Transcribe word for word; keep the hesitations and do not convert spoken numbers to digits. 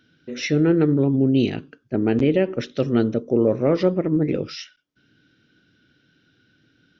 Reaccionen amb l'amoníac, de manera que es tornen de color rosa vermellós.